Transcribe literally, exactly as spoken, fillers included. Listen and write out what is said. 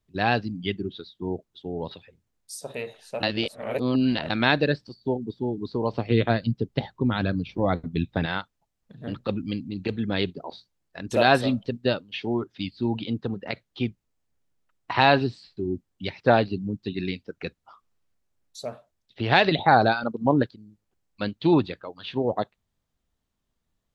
لازم يدرس السوق بصورة صحيحة. صحيح صح. هذه إن ما درست السوق بصورة بصورة صحيحة، أنت بتحكم على مشروعك بالفناء من مهم. قبل من من قبل ما يبدأ أصلا. أنت صح لازم صح. تبدأ مشروع في سوق أنت متأكد هذا السوق يحتاج المنتج اللي أنت تقدمه. صح. في هذه الحالة أنا بضمن لك إن منتوجك أو مشروعك